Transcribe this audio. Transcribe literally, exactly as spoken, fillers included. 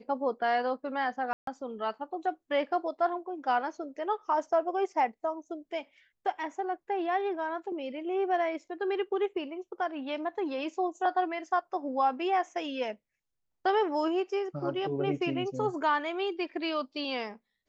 Breakup होता है तो फिर मैं ऐसा गाना सुन रहा था, तो जब ब्रेकअप होता है और हम कोई गाना सुनते हैं ना, खासतौर पे कोई सैड सॉन्ग सुनते हैं, तो ऐसा लगता है यार ये गाना तो मेरे लिए ही बना है, इसमें तो मेरी पूरी फीलिंग्स बता रही है, मैं तो यही सोच रहा था और मेरे साथ तो हुआ भी ऐसा ही है। तो मैं वही चीज हाँ, पूरी तो अपनी वही चीज फीलिंग्स है। उस गाने में ही दिख रही होती हैं।